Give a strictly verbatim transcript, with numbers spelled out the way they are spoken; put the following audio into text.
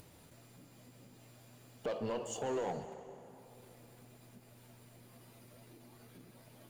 but not for long.